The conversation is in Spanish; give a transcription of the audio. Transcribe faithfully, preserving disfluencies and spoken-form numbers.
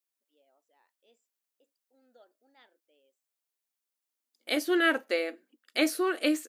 pie, o sea, es, es un don, un arte es. Es un arte, es, un, es,